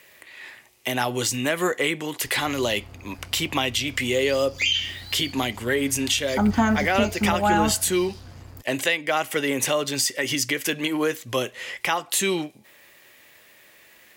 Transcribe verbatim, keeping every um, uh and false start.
And I was never able to kind of like keep my G P A up, keep my grades in check. Sometimes I got into calculus two, and thank God for the intelligence he's gifted me with. But Calc two,